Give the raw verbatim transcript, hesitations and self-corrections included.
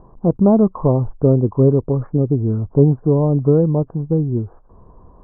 At Manor Cross, during the greater portion of the year, things go on very much as they used.